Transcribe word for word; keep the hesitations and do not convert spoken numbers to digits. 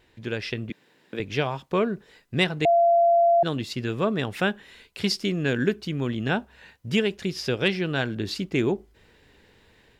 de la chaîne du avec Gérard Paul, maire des du Cidevum, et enfin Christine Leti Molina, directrice régionale de Citeo.